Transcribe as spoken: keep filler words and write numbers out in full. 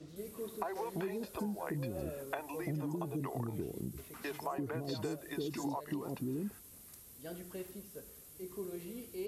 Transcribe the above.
I will paint them white and leave them unadorned. If my bedstead is too opulent. Vient du préfixe écologie et